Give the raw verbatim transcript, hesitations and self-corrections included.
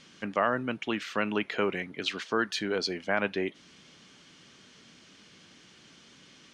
Environmentally friendly coating is referred to as a vanadate.